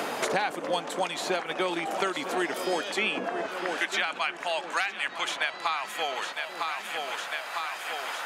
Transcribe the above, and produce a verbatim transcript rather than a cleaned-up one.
Half at one twenty-seven to go, lead thirty-three to fourteen. Good job by Paul Gratton there pushing that pile forward. That pile forward. That pile forward.